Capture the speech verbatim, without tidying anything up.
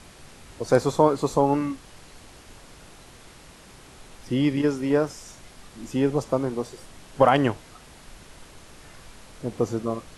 O sea, esos son, esos son, sí, diez días, sí es bastante, entonces, por año. Entonces, no.